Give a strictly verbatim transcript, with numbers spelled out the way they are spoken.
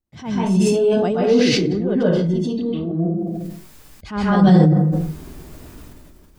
看一些唯使徒热忱的基督徒，他们